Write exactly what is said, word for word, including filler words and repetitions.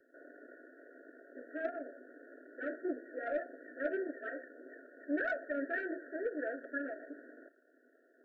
No, don't